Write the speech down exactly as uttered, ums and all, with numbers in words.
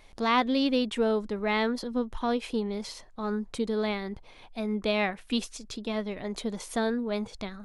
Gladly they drove the rams of Polyphemus on to the land, and there feasted together until the sun went down.